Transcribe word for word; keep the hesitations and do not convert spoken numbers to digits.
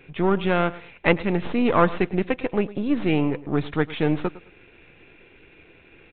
Georgia and Tennessee are significantly easing restrictions